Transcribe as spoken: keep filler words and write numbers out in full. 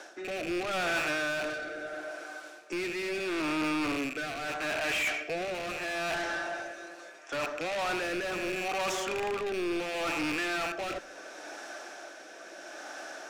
طواها إذ انبعث أشقاها فقال له رسول الله ناقة